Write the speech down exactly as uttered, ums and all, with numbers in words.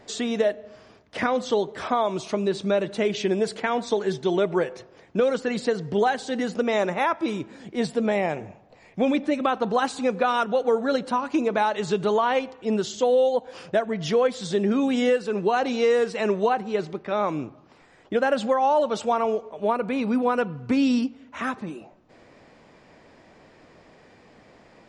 See that counsel comes from this meditation, and this counsel is deliberate. Notice that he says, blessed is the man, happy is the man. When we think about the blessing of God, what we're really talking about is a delight in the soul that rejoices in who he is and what he is and what he has become. You know, that is where all of us want to want to be. We want to be happy.